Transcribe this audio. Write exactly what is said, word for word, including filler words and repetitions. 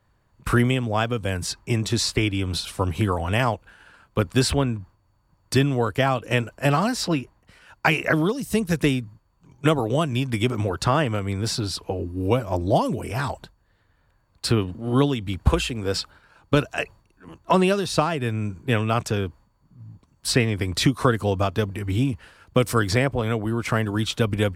premium live events into stadiums from here on out. But this one didn't work out. And and honestly, I, I really think that they, number one, need to give it more time. I mean, this is a, way, a long way out to really be pushing this. But I, on the other side, and, you know, not to say anything too critical about W W E, but for example, you know, we were trying to reach W W